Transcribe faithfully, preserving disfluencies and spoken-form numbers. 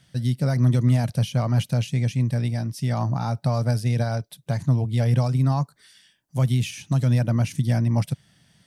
egyik legnagyobb nyertese a mesterséges intelligencia által vezérelt technológiai rallinak, vagyis nagyon érdemes figyelni most